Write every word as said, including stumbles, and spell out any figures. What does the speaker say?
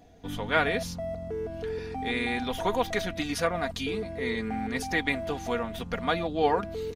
los hogares. Eh, los juegos que se utilizaron aquí en este evento fueron Super Mario World,